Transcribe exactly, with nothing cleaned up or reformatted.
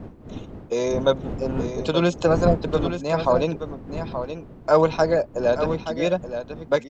التو دو ليست مثلا هتبقى مبنيه حوالين اول حاجه الاهداف الكبيره، بكتب